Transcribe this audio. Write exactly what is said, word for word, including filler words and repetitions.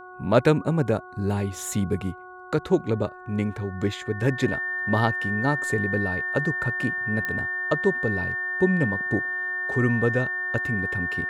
ꯃꯇꯝ ꯑꯃꯗ ꯂꯥꯏ ꯁꯤꯚꯒꯤ ꯀꯠꯊꯣꯛꯂꯕ ꯅꯤꯡꯊꯧ ꯕ꯭ꯔꯤꯁꯥꯙ꯭ꯋꯖꯅ ꯃꯍꯥꯛꯀꯤ ꯉꯥꯛꯁꯦꯜꯂꯤꯕ ꯂꯥꯏ ꯑꯗꯨꯈꯛꯀꯤ ꯅꯠꯇꯅ ꯑꯇꯣꯞꯄ ꯂꯥꯏ ꯄꯨꯝꯅꯃꯛꯄꯨ ꯈꯨꯔꯨꯝꯕꯗ ꯑꯊꯤꯡꯕ ꯊꯝꯈꯤ꯫